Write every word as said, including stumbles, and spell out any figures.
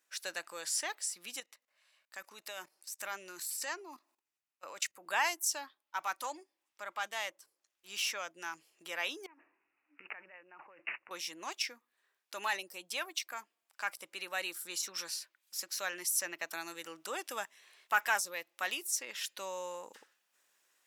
что такое секс, видит какую-то странную сцену, очень пугается, а потом пропадает еще одна героиня, и когда ее находят позже ночью, то маленькая девочка, как-то переварив весь ужас сексуальной сцены, которую она увидела до этого, показывает полиции, что